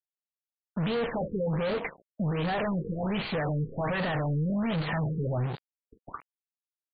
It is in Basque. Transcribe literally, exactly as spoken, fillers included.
Bi zatiek bigarren koalizioaren jarreraren nuna izan ziren.